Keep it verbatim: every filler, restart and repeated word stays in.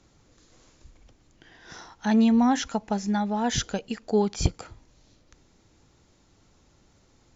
анимашка познавашка и котик